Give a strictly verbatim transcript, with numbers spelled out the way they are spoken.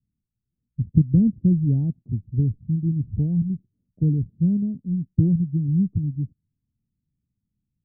Estudantes asiáticos vestindo uniformes colecionam em torno de um ícone de